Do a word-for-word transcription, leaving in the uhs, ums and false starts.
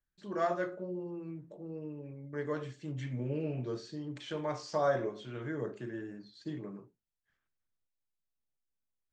misturada com, com um negócio de fim de mundo, assim, que chama Silo. Você já viu aquele Silo, não?